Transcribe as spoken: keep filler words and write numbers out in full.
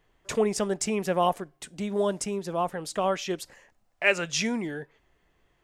twenty-something teams have offered, D one teams have offered him scholarships as a junior.